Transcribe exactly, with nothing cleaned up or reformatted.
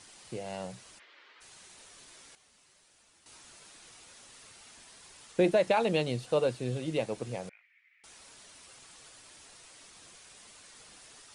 点。所以在家里面你喝的其实是一点都不甜的。